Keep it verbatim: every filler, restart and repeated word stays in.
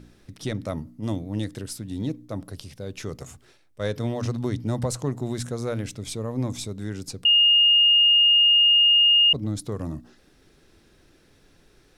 Кем там, ну, у некоторых судей нет там каких-то отчетов, поэтому может быть. Но поскольку вы сказали, что все равно все движется в одну сторону,